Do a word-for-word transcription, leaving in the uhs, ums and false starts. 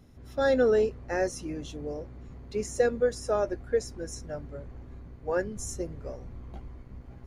Finally, as usual, December saw the Christmas number, one single.